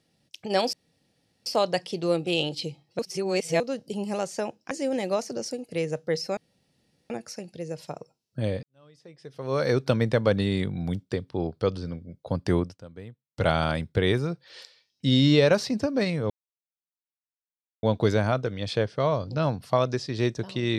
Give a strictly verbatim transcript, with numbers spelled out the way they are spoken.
não só daqui do ambiente, esse é em relação ao negócio da sua empresa, a persona que sua empresa fala. É, não, isso aí que você falou, eu também trabalhei muito tempo produzindo conteúdo também para a empresa, e era assim também, eu, alguma coisa errada, minha chefe, ó, oh, não, fala desse jeito aqui,